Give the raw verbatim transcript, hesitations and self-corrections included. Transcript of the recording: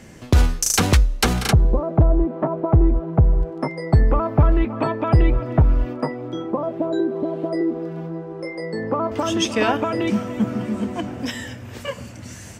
Troszeczkę.